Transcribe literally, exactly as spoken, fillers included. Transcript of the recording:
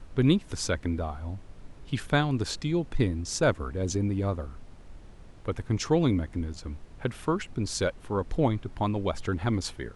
Beneath the second dial, he found the steel pin severed as in the other, but the controlling mechanism had first been set for a point upon the western hemisphere.